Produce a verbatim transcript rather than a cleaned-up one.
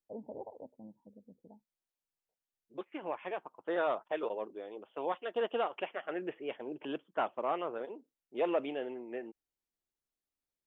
طب انت ايه رايك يعني في حاجه زي كده؟ بصي، هو حاجه ثقافيه حلوه برضو يعني، بس هو احنا كده كده اصل احنا هنلبس ايه؟ هنلبس اللبس بتاع الفراعنه زمان. يلا بينا ن- ن-